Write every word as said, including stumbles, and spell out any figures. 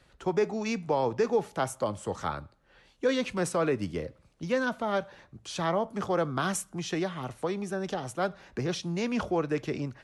تو بگویی باده گفتست آن سخن. یا یک مثال دیگه، یه نفر شراب میخوره، مست میشه، یه حرفایی میزنه که اصلا بهش نمیخورده که این